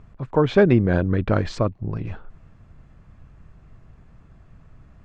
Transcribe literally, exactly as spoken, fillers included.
Of course, any man may die suddenly.